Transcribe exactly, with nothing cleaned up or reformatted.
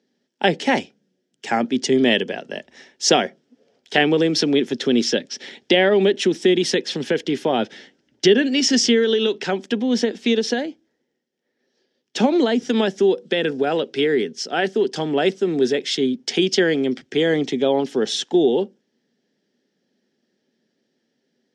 Okay, can't be too mad about that. So, Kane Williamson went for twenty-six. Daryl Mitchell, thirty-six from fifty-five. Didn't necessarily look comfortable, is that fair to say? Tom Latham, I thought, batted well at periods. I thought Tom Latham was actually teetering and preparing to go on for a score.